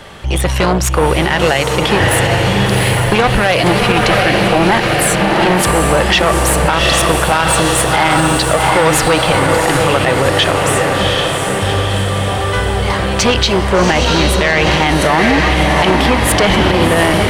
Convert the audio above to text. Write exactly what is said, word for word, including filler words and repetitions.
Is a film school in Adelaide for kids. We operate in a few different formats: in-school workshops, after-school classes, and of course weekend and holiday workshops. Teaching filmmaking is very hands-on, and kids definitely learn